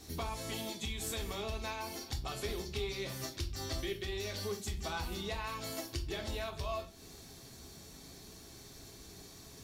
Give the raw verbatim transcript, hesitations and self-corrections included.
Pra fim de semana, fazer o quê? Beber, curtir, farrear. E a minha avó